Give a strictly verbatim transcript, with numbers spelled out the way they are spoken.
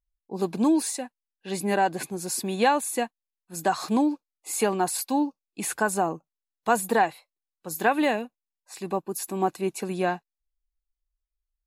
улыбнулся, жизнерадостно засмеялся, вздохнул, сел на стул и сказал: «Поздравь!» «Поздравляю», — с любопытством ответил я.